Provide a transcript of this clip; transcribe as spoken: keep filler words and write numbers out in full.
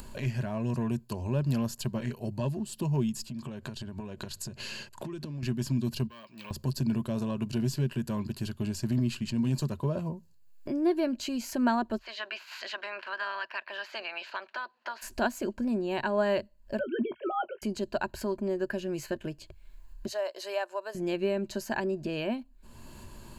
I hrálo roli tohle? Měla jsi třeba i obavu z toho jít s tím k lékaři nebo lékařce? Kvůli tomu, že bys mu to třeba měla pocit, nedokázala dobře vysvětlit a on by ti řekl, že si vymýšlíš nebo něco takového? Neviem, či som mala pocit, že by, že by mi povedala lekárka, že si vymýšľam. To, to, to asi úplne nie, ale rozhodne som mala pocit, že to absolútne nedokážem vysvetliť. Že, že ja vôbec neviem, čo sa ani deje.